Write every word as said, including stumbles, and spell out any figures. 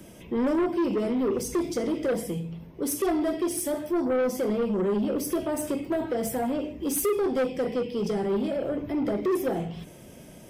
लोगों की वैल्यू उसके चरित्र से, उसके अंदर के सत्व गुणों से नहीं हो रही है, उसके पास कितना पैसा है इसी को देख करके की जा रही है। And that is why